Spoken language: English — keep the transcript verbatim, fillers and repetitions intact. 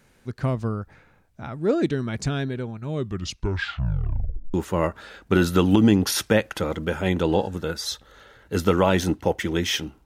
the cover uh, really during my time at Illinois, but especially so far. But is the looming spectre behind a lot of this is the rise in population.